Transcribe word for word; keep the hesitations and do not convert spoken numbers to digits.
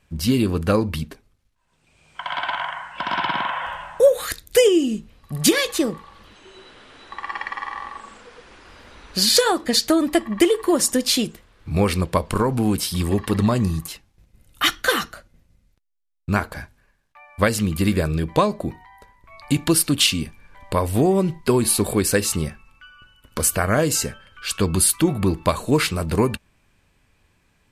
Дерево долбит. Ух ты! Дятел! Жалко, что он так далеко стучит. Можно попробовать его подманить. А как? На-ка, возьми деревянную палку и постучи по вон той сухой сосне. Постарайся, чтобы стук был похож на дробь.